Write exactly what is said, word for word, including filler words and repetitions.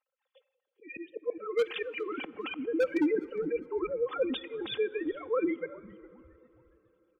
Existe controversia sobre su posible nacimiento en el poblado jalisciense de Yagualica.